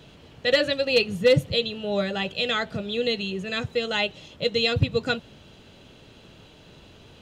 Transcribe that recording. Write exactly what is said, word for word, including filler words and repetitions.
that doesn't really exist anymore, like in our communities. And I feel like if the young people come